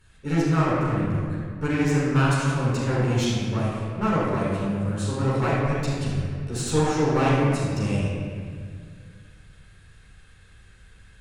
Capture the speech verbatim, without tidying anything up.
It is not a pretty book, but it is a masterful interrogation of life, not of life universal, but of life particular, the social life of today.